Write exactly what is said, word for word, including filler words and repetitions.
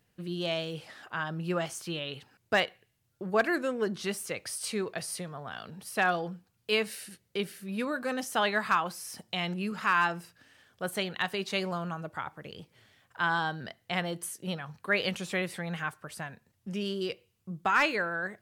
V A, um, U S D A. But what are the logistics to assume a loan? So if if you were going to sell your house and you have, let's say, an F H A loan on the property, um, and it's, you know, great interest rate of three and a half percent, the buyer